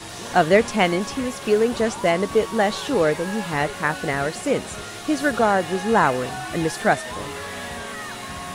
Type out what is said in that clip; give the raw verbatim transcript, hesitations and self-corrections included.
Of their tenant he was feeling just then a bit less sure than he had half an hour since. His regard was lowering and mistrustful.